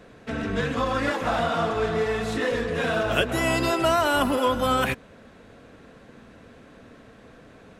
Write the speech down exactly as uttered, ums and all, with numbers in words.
من هو يحاول يشده الدين ما هو ضحك